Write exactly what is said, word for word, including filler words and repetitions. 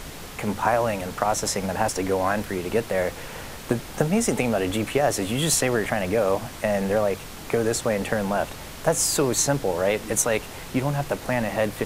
compiling and processing that has to go on for you to get there. The, the amazing thing about a G P S is you just say where you're trying to go, and they're like, go this way and turn left. That's so simple, right? It's like you don't have to plan ahead